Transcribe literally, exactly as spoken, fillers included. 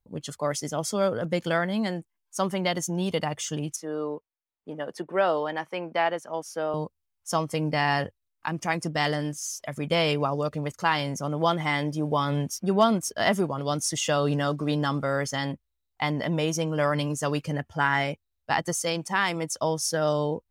which of course is also a big learning and something that is needed actually to, you know, to grow. And I think that is also something that I'm trying to balance every day while working with clients. On the one hand, you want, you want, everyone wants to show, you know, green numbers and, and amazing learnings that we can apply. But at the same time, it's also